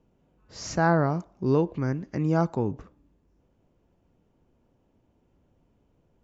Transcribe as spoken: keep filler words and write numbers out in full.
Sarah, Lokman and Yaqub.